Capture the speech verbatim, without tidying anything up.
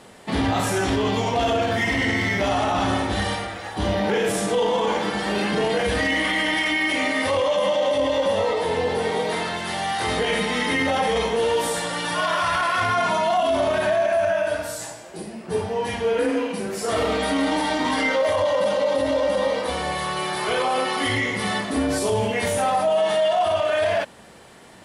haciendo tu partida, estoy prometido, en mi vida yo dos amores, un poco diferentes al tuyo, pero al fin son mis amores.